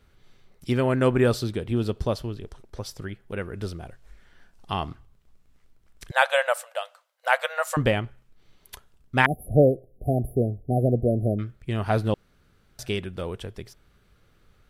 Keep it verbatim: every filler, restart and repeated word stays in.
Even when nobody else was good. He was a plus, what was he, a plus three? Whatever, it doesn't matter. Um, not good enough from Dunk. Not good enough from Bam. Max hurt, hamstring. Not going to blame him. You know, has no skated, though, which I think is